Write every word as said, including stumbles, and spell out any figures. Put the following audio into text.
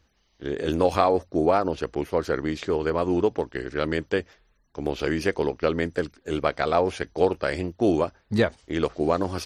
el know-how cubano se puso al servicio de Maduro, porque realmente, como se dice coloquialmente, el, el bacalao se corta es en Cuba, yeah. y los cubanos